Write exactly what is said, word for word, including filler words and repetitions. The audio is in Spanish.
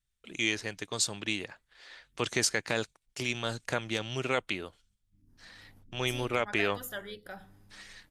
y ves gente con sombrilla, porque es que acá el clima cambia muy rápido, muy, muy Sí, como acá en rápido. Costa Rica.